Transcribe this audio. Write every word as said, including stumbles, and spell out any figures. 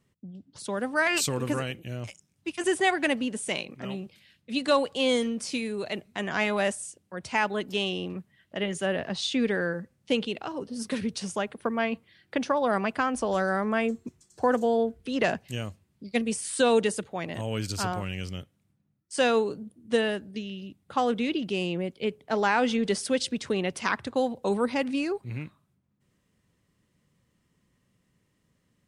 sort of right. Sort of because, right, yeah. Because it's never going to be the same. No. I mean, if you go into an, an iOS or tablet game that is a, a shooter thinking, oh, this is going to be just like from my controller on my console or on my portable Vita. Yeah. You're going to be so disappointed. Always disappointing, um, isn't it? So the the Call of Duty game, it, it allows you to switch between a tactical overhead view mm-hmm.